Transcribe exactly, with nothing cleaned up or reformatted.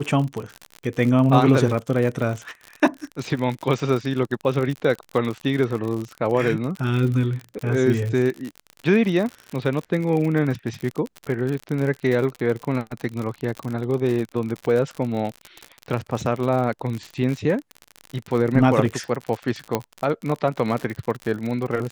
buchón, pues, que tenga unos Ándale. velociraptor ahí atrás. Simón, cosas así, lo que pasa ahorita con los tigres o los jaguares, ¿no? Ándale, así este, es. Yo diría, o sea, no tengo una en específico, pero yo tendría que algo que ver con la tecnología, con algo de donde puedas como traspasar la conciencia y poder mejorar Matrix. tu cuerpo físico. No tanto Matrix, porque el mundo real